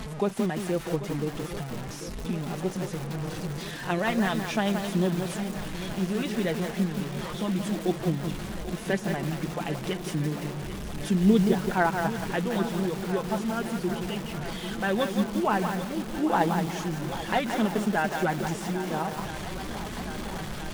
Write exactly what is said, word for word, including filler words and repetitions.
I've gotten myself hurt a lot of times. You know, I've gotten myself hurt. And right now I'm trying to not be too, if the Holy Spirit is helping me to not be too open. The first time I meet people, I get to know them, to know their character. I don't want to know your, your personality, so thank you. But I want to know who are you? Who are you truly? Are you the kind of person that you are deceiving?